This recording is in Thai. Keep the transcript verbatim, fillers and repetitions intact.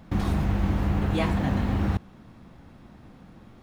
ยากขนาดนั้น